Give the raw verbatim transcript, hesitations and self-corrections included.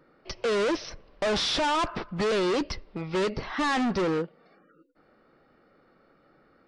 It is a sharp blade with handle.